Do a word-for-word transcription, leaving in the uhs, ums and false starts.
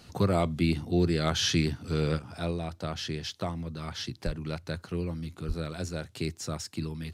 korábbi óriási ö, ellátási és támadási területekről, ami közel ezerkétszáz kilométer